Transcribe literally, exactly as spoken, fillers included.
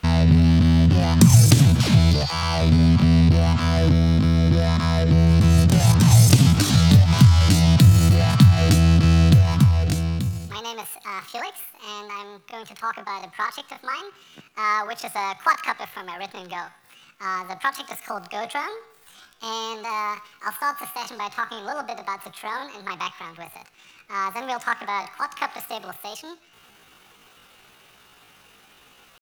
Uh, Felix, and I'm going to talk about a project of mine, uh, which is a quadcopter firmware written in Go. Uh, the project is called GoDrone, and uh, I'll start the session by talking a little bit about the drone and my background with it. Uh, then we'll talk about quadcopter stabilization,